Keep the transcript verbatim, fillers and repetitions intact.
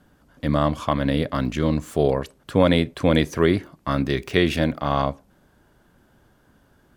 Imam Khamenei on June fourth, twenty twenty-three, on the occasion of